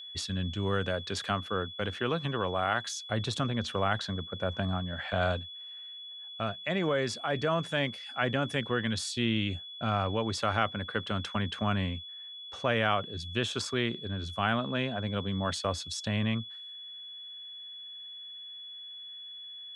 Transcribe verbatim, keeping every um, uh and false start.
and endure that discomfort. But if you're looking to relax, I just don't think it's relaxing to put that thing on your head. Uh, anyways, I don't think I don't think we're going to see uh, what we saw happen to crypto in twenty twenty play out as viciously and as violently. I think it'll be more self-sustaining.